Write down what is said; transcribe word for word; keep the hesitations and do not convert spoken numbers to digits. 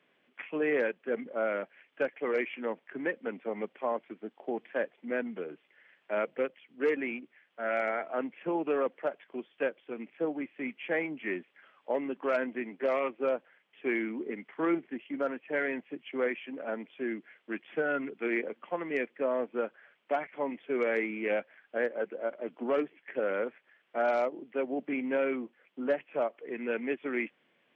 clear de- uh, declaration of commitment on the part of the quartet members. Uh, but really, uh, until there are practical steps, until we see changes on the ground in Gaza to improve the humanitarian situation and to return the economy of Gaza back onto a, uh, a, a, a growth curve, uh, there will be no let-up in the misery